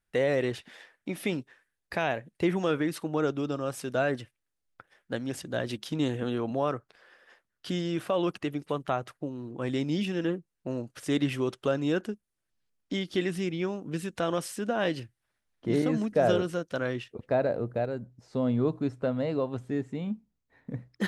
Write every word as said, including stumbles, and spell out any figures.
matérias. Enfim, cara, teve uma vez que um morador da nossa cidade, da minha cidade aqui, né, onde eu moro, que falou que teve em contato com um alienígena, né, com seres de outro planeta, e que eles iriam visitar a nossa cidade. Que Isso há isso, muitos cara? anos atrás. O cara, o cara sonhou com isso também, igual você, assim?